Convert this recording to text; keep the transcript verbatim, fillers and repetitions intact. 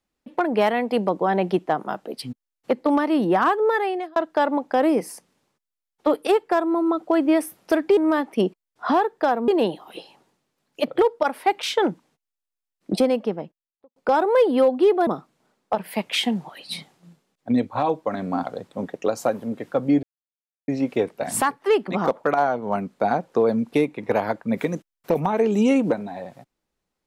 પણ ગેરંટી ભગવાને ગીતામાં આપી છે કે તું મારી યાદમાં રહીને હર કર્મ કરીશ તો એ કર્મમાં કોઈ દિવસ ત્રુટિમાંથી હર કર્મ નહીં હોય. એટલું પરફેક્શન જેને કહેવાય કર્મ યોગી બનમાં પરફેક્શન હોય છે. અને ભાવ પણ એમાં આવે કે કેટલા સાજમ કે કબીરજી કહેતા है सात्विक भाव. कपड़ा बनता तो एम के ग्राहक ने के तुम्हारे लिए ही बनाया है